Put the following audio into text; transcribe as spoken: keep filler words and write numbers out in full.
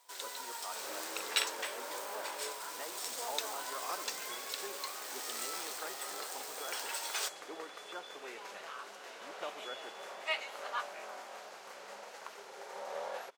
What's in your podcast? Now you can call them on your auto insurance too. You can name your price here from Progressive. It works just the way it says. You tell Progressive.